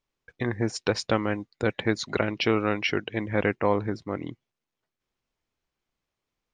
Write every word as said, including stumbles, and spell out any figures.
in his testament that his grandchildren should inherit all his money.